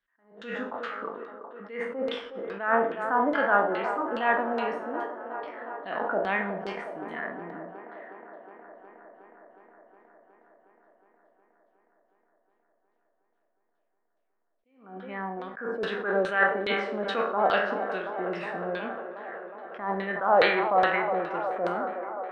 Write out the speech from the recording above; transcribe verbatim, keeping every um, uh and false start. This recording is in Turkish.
Çocuk destek ver sen ne kadar verirsen ileride meyvesini, eee, o kadar yiyeceksin yani. Değil mi? Yani kız çocukları özellikle iletişime çok daha açıktır diye düşünüyorum. Kendini daha iyi ifade ediyordur sana.